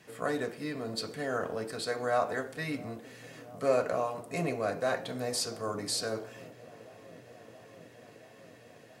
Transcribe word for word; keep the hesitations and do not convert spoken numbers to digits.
Afraid of humans, apparently, because they were out there feeding. But um, anyway, back to Mesa Verde. So